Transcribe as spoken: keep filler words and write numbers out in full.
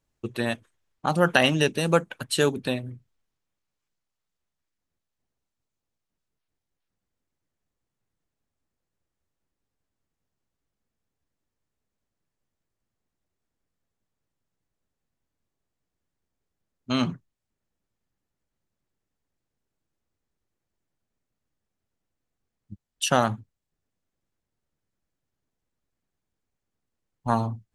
होते हैं। हाँ थोड़ा टाइम लेते हैं बट अच्छे उगते हैं। हम्म। अच्छा। हाँ